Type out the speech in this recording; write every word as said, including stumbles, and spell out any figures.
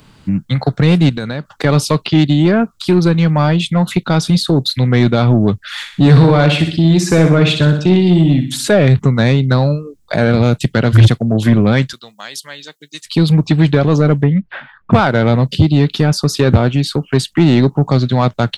incompreendida, né? Porque ela só queria que os animais não ficassem soltos no meio da rua. E eu acho que isso é bastante certo, né? E não ela tipo era vista como vilã e tudo mais, mas acredito que os motivos delas eram bem claros. Ela não queria que a sociedade sofresse perigo por causa de um ataque